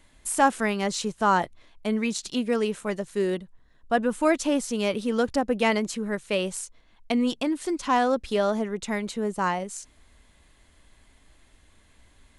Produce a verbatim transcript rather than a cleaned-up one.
suffering as she thought, and reached eagerly for the food. But before tasting it, he looked up again into her face, and the infantile appeal had returned to his eyes.